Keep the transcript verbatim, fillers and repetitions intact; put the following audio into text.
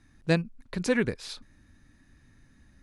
Then consider this.